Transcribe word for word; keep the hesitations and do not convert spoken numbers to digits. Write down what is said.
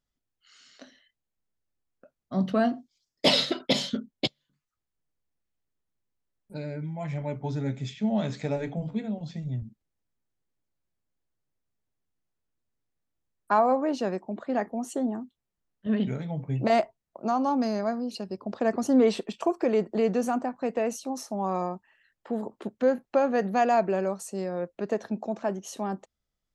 Antoine? Euh, moi, j'aimerais poser la question, est-ce qu'elle avait compris la consigne? Ah ouais, oui, j'avais compris la consigne, hein. Oui. Tu l'avais compris. Mais non, non, mais ouais, oui, j'avais compris la consigne. Mais je, je trouve que les, les deux interprétations sont, euh, pour- pour- peuvent, peuvent être valables. Alors, c'est euh, peut-être une contradiction interne.